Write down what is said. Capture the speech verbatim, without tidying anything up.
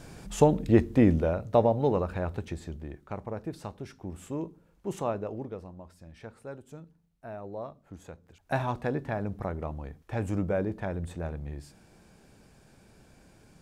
Son yeddi ildə davamlı olaraq həyata keçirdiyi korporativ satış kursu bu sahədə uğur qazanmaq istəyən şəxslər üçün əla fürsətdir. Əhatəli təlim proqramı, təcrübəli təlimçilərimiz,